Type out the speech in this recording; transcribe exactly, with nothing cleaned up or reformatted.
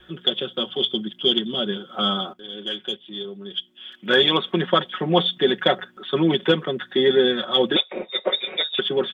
că aceasta a fost o victorie mare a realității românești. Dar el o spune foarte frumos și delicat, să nu uităm, pentru că ele au drept și vor